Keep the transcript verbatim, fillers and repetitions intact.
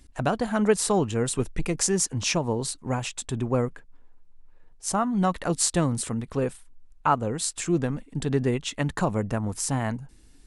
About a hundred soldiers with pickaxes and shovels rushed to the work. Some knocked out stones from the cliff, others threw them into the ditch and covered them with sand.